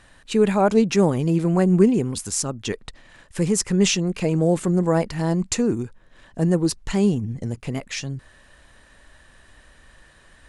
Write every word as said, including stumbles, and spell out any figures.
She would hardly join even when William was the subject, for his commission came all from the right hand too, and there was pain in the connection.